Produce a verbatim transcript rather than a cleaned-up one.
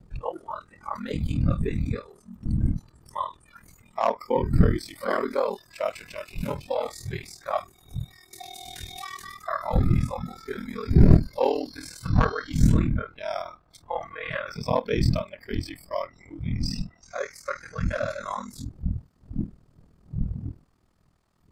no one. I'm making a video. Um, I'll quote Crazy Frog. There we go. Cha cha cha cha. Football space cup. Are all these almost gonna be like, oh, this is the part where he's sleeping. Yeah. Oh man. This is all based on the Crazy Frog movies. I expected like a, an on